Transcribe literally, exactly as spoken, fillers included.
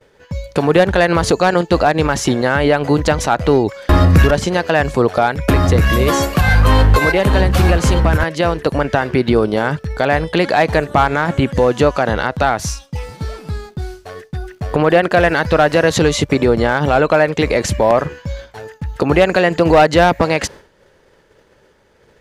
Kemudian kalian masukkan untuk animasinya yang guncang satu. Durasinya kalian fullkan, klik checklist. Kemudian kalian tinggal simpan aja untuk mentahan videonya. Kalian klik icon panah di pojok kanan atas. Kemudian kalian atur aja resolusi videonya, lalu kalian klik ekspor. Kemudian kalian tunggu aja pengeks